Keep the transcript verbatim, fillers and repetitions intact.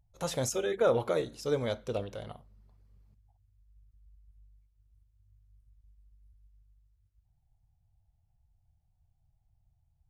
確かにそれが若い人でもやってたみたいな。